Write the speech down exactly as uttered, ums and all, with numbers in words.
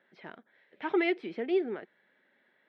强。他后面也举一些例子嘛，